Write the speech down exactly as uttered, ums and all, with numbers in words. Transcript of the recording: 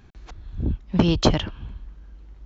вечер